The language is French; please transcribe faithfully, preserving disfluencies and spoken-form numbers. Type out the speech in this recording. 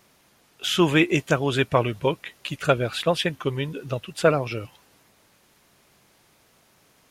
Sauvé est arrosée par le Boc qui traverse l'ancienne commune dans toute sa largeur.